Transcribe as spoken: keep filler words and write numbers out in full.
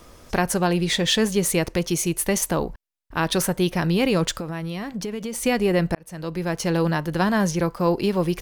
Pracovali vyše šesťdesiatpäť tisíc testov. A čo sa týka miery očkovania, deväťdesiatjeden percent obyvateľov nad dvanásť rokov je vo